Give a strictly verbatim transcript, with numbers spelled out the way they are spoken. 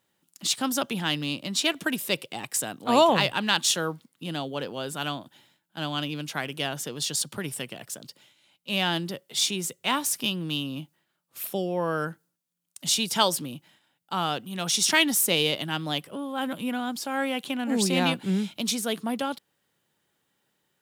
She comes up behind me, and she had a pretty thick accent. Like, oh. I, I'm not sure, you know, what it was. I don't, I don't want to even try to guess. It was just a pretty thick accent. And she's asking me for, she tells me, uh, you know, she's trying to say it, and I'm like, oh, I don't, you know, I'm sorry, I can't understand Ooh, yeah. you. Mm-hmm. And she's like, my daughter.